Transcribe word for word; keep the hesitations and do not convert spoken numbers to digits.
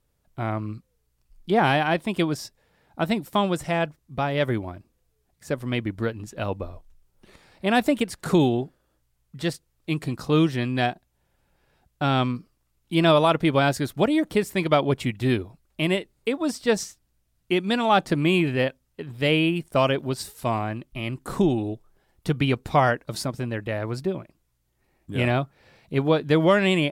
Um, yeah, I, I think it was, I think fun was had by everyone, except for maybe Britain's elbow. And I think it's cool, just in conclusion, that, um, you know, a lot of people ask us, what do your kids think about what you do? And it, it was just, it meant a lot to me that they thought it was fun and cool to be a part of something their dad was doing. Yeah. You know, it was, there weren't any